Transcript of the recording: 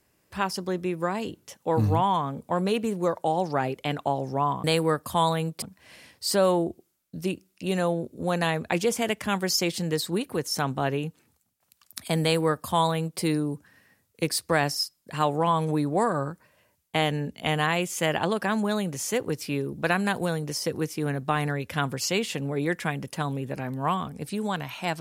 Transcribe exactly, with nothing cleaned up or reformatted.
possibly be right or mm-hmm. wrong, or maybe we're all right and all wrong. They were calling. T- so the, you know, when I, I just had a conversation this week with somebody, and they were calling to express how wrong we were. And, and I said, look, I'm willing to sit with you, but I'm not willing to sit with you in a binary conversation where you're trying to tell me that I'm wrong. If you want to have